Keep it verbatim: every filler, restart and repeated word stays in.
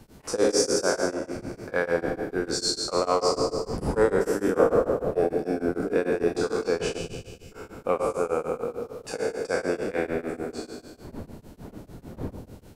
text is happening, and there's allows greater freedom in, in, in the interpretation of the te technique and movement.